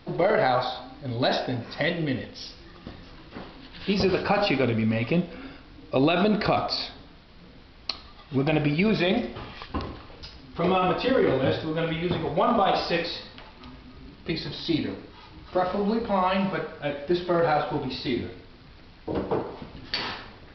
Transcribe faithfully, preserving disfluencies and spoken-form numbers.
birdhouse in less than ten minutes. These are the cuts you're going to be making. eleven cuts. We're going to be using, from our material list, we're going to be using a one by six piece of cedar. Preferably pine, but uh, this birdhouse will be cedar.